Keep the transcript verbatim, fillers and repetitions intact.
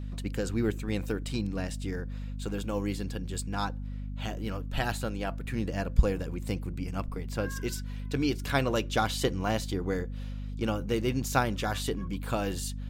because we were three and thirteen last year, so there's no reason to just not ha- you know pass on the opportunity to add a player that we think would be an upgrade. So it's it's to me it's kind of like Josh Sitton last year, where you know they, they didn't sign Josh Sitton because